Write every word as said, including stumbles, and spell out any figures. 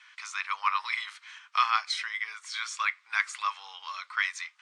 because they don't want to leave a hot streak. It's just like next level uh, crazy.